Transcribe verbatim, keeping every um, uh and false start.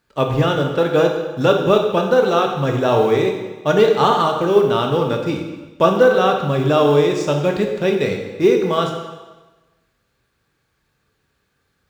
અભિયાન અંતર્ગત લગભગ પંદર લાખ મહિલાઓએ, અને આ આંકડો નાનો નથી, પંદર લાખ મહિલાઓએ સંગઠિત થઈને એક માસ